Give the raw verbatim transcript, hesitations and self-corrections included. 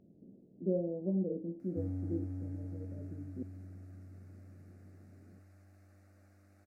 the one that you can see the big